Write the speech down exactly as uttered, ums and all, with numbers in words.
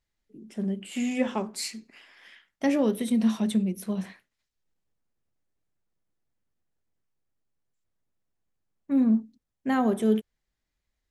真的巨好吃。但是我最近都好久没做了。嗯，那我就